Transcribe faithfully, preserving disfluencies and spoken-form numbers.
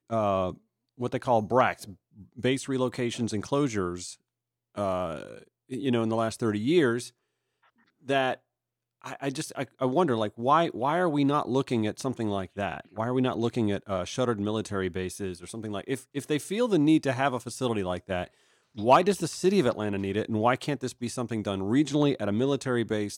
uh, what they call B R A Cs, base relocations and closures, uh, you know, in the last thirty years, that I, I just, I, I wonder, like, why, why are we not looking at something like that? Why are we not looking at uh, shuttered military bases or something like, if, if they feel the need to have a facility like that, why does the city of Atlanta need it? And why can't this be something done regionally at a military base